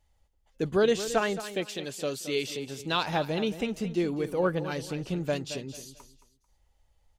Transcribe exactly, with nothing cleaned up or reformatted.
The British Science Fiction Association does not have anything to do with organizing conventions.